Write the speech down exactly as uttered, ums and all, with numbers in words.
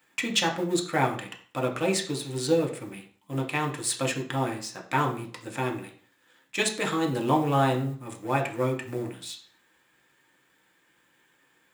Tree Chapel was crowded, but a place was reserved for me on account of special ties that bound me to the family, just behind the long line of white-robed mourners.